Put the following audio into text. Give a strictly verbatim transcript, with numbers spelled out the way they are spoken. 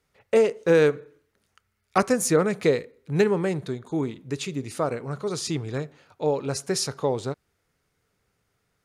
E eh, attenzione che nel momento in cui decidi di fare una cosa simile o la stessa cosa,